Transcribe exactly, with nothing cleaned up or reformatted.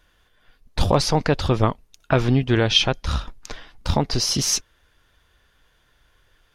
trois cent quatre-vingts avenue de la Châtre, trente-six